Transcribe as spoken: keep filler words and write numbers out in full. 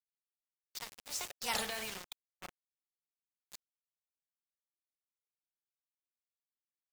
Jarrera diru.